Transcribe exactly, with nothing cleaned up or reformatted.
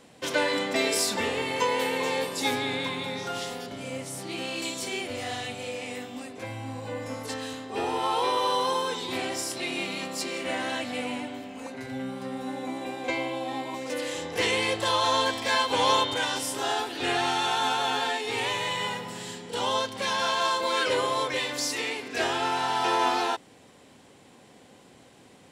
Что ты светишь, если теряем мы путь? О, если теряем мы путь, ты тот, кого прославляем, тот, кого любим всегда.